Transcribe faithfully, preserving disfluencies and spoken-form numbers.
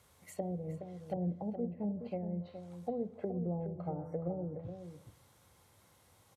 excited that an overturned carriage or a tree blown across the road.